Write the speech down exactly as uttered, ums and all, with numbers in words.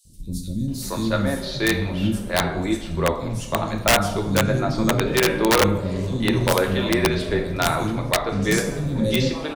pronunciamentos sermos é, arguídos por alguns parlamentares sobre a determinação da mesa diretora e do colégio de líderes feito na última quarta-feira, disciplina